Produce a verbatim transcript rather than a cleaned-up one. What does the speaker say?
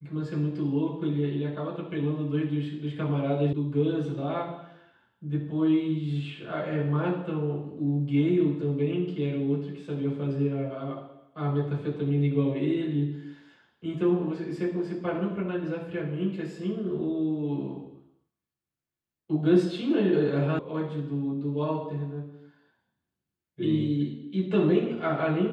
que começa a ser muito louco, ele, ele acaba atropelando dois dos, dos camaradas do Gus lá. Depois é, matam o Gale também, que era o outro que sabia fazer a, a metafetamina igual ele. Então, você, você parando para analisar friamente, assim, o, o Gus tinha ódio do, do Walter, né? E, e também, a, além